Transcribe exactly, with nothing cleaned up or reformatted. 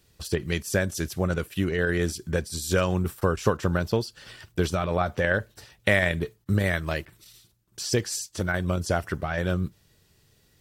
Estate made sense. It's one of the few areas that's zoned for short-term rentals. There's not a lot there. And man, like six to nine months after buying them,